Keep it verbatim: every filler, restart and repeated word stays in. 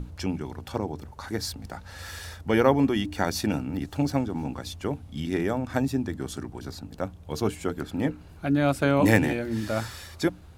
집중적으로 털어보도록 하겠습니다. 뭐 여러분도 익히 아시는 이 통상 전문가시죠. 이혜영 한신대 교수를 모셨습니다. 어서 오십시오, 교수님. 안녕하세요. 네네. 이혜영입니다. 지금